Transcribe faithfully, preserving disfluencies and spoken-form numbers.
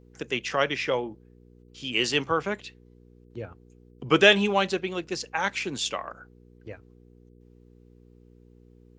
that they try to show he is imperfect. Yeah. But then he winds up being like this action star. Yeah.